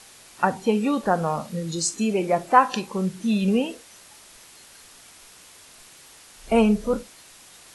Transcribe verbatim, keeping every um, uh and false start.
a, ti aiutano nel gestire gli attacchi continui. È importante